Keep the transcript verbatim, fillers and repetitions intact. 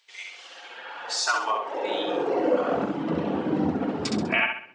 some of the uh,